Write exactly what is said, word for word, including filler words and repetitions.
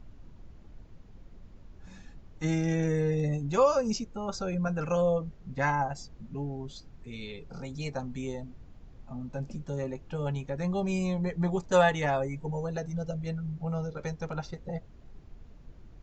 Eh, yo, insisto, soy más del rock, jazz, blues, eh, reggae también, un tantito de electrónica. Tengo mi, me, me gusta variado y como buen latino también uno de repente para las fiestas